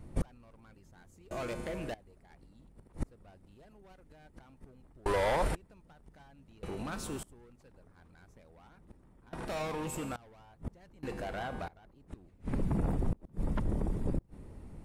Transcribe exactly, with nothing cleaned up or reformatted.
normalisasi oleh Pemda D K I, sebagian warga kampung Pulo ditempatkan di rumah susun sederhana sewa atau rusunawa Jatinegara Barat itu.